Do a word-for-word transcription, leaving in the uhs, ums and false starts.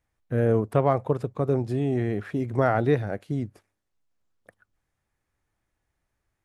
آه، وطبعا كرة القدم دي في إجماع عليها أكيد.